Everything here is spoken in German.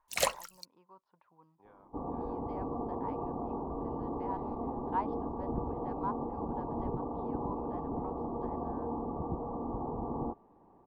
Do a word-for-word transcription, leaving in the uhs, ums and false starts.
mit eigenem Ego zu tun. Ja. Wie sehr muss dein eigenes Ego gepinselt werden? Reicht es, wenn du in der Maske oder mit der Maskierung deine Props und deine